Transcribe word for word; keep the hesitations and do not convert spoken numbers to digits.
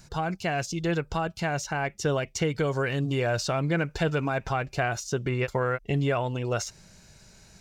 podcast. You did a podcast hack to like take over India. So I'm going to pivot my podcast to be for India only listeners.